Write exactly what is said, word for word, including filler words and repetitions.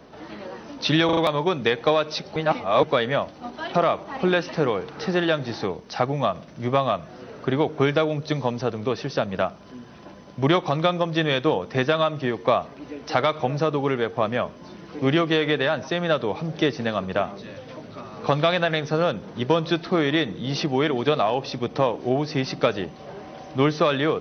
진료 과목은 내과와 치과 아홉 과이며 혈압, 콜레스테롤, 체질량 지수, 자궁암, 유방암, 그리고 골다공증 검사 등도 실시합니다. 무료 건강검진 외에도 대장암 교육과 자가 검사 도구를 배포하며 의료계획에 대한 세미나도 함께 진행합니다. 건강의 날 행사는 이번 주 토요일인 이십오일 오전 아홉 시부터 오후 세 시까지 놀수 알리우